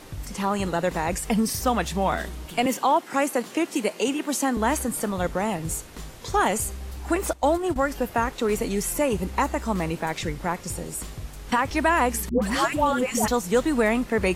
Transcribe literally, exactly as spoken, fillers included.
Italian leather bags, and so much more. And it's all priced at fifty to eighty percent less than similar brands. Plus, Quince only works with factories that use safe and ethical manufacturing practices. Pack your bags with high-quality essentials you'll be wearing for vacation.